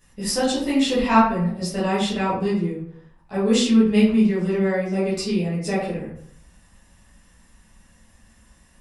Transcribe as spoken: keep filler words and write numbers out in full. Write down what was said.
If such a thing should happen as that I should outlive you, I wish you would make me your literary legatee and executor.